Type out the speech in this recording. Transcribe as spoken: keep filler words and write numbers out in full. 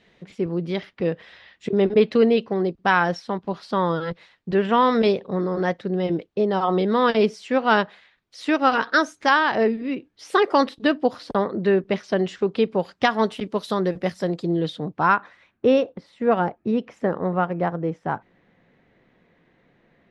C'est vous dire que je vais même m'étonner qu'on n'ait pas à cent pour cent hein, de gens, mais on en a tout de même énormément. Et sur, euh, sur euh, Insta, euh, cinquante-deux pour cent de personnes choquées pour quarante-huit pour cent de personnes qui ne le sont pas. Et sur X, on va regarder ça.